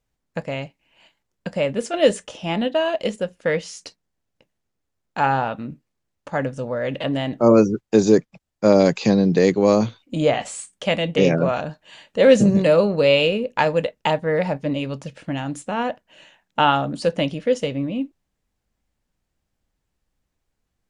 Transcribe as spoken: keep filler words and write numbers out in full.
Okay. Okay, this one is Canada is the first um part of the word, and then Oh, is is it uh Canandaigua? yes, Yeah. Canandaigua. There was no way I would ever have been able to pronounce that. Um, so thank you for saving me.